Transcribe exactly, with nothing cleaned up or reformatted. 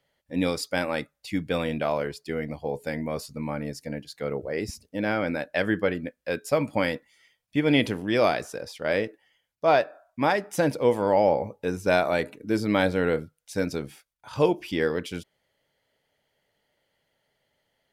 and you'll have spent like two billion dollars doing the whole thing. Most of the money is going to just go to waste, you know, and that everybody at some point, people need to realize this, right? But my sense overall is that like, this is my sort of sense of hope here, which is